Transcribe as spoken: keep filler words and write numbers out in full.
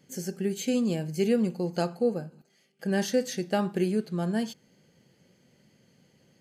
Со заключения в деревню Колтакова к нашедшей там приют монахи